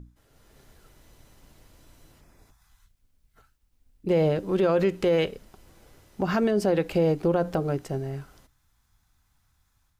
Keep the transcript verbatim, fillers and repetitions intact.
네, 우리 어릴 때 뭐 하면서 이렇게 놀았던 거 있잖아요.